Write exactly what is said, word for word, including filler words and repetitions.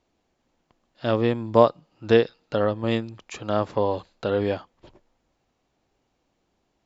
Elvin bought Date Tamarind Chutney for